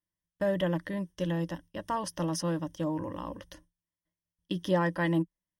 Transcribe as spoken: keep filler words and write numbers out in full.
Pöydällä kynttilöitä ja taustalla soivat joululaulut. Ikiaikainen